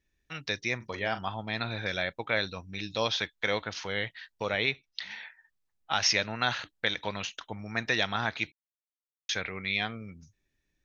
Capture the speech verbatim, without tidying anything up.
bastante tiempo ya, más o menos desde la época del dos mil doce, creo que fue por ahí, hacían unas, pele- cono- comúnmente llamadas aquí, se reunían